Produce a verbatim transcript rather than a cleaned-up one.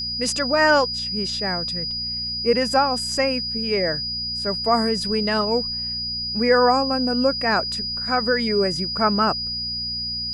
"Mister Welch," he shouted, "it is all safe here, so far as we know. We are all on the lookout to cover you as you come up."